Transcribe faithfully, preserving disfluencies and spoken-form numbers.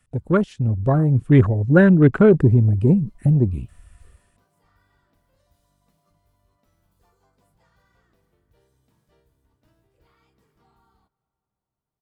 The question of buying freehold land recurred to him again and again.